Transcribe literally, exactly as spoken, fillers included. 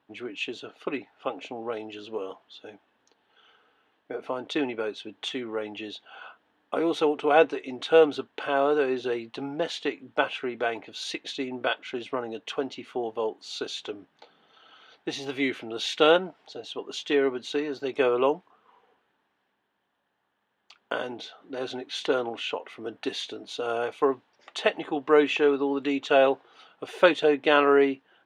which is a fully functional range as well. So you won't find too many boats with two ranges. I also want to add that in terms of power, there is a domestic battery bank of sixteen batteries running a twenty-four volt system. This is the view from the stern, so this is what the steerer would see as they go along. And there's an external shot from a distance. Uh, for a technical brochure with all the detail, a photo gallery